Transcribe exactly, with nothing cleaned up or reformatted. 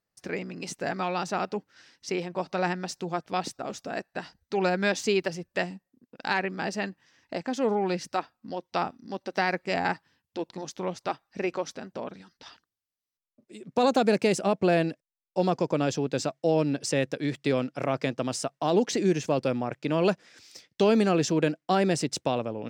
streamingista ja me ollaan saatu siihen kohta lähemmäs tuhat vastausta, että tulee myös siitä sitten äärimmäisen ehkä surullista, mutta, mutta tärkeää tutkimustulosta rikosten torjuntaan. Palataan vielä Case Appleen. Oma kokonaisuutensa on se, että yhtiö on rakentamassa aluksi Yhdysvaltojen markkinoille toiminnallisuuden iMessage-palveluun.